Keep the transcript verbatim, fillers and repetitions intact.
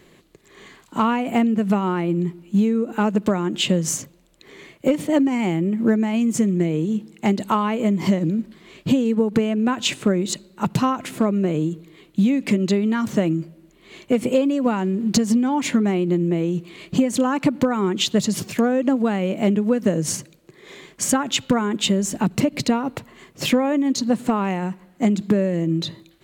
I am the vine, you are the branches. If a man remains in me, and I in him, he will bear much fruit. Apart from me, you can do nothing. If anyone does not remain in me, he is like a branch that is thrown away and withers. Such branches are picked up, thrown into the fire, and burned.